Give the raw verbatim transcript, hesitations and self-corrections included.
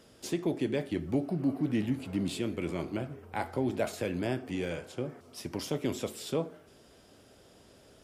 Tu sais qu'au Québec, il y a beaucoup, beaucoup d'élus qui démissionnent présentement à cause d'harcèlement puis euh, ça. C'est pour ça qu'ils ont sorti ça.